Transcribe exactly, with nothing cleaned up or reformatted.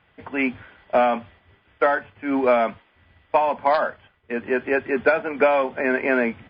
um, starts to uh, fall apart. It, it, it, it doesn't go in, in a